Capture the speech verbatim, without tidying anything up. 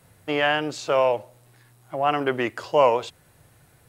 the end, so I want them to be close.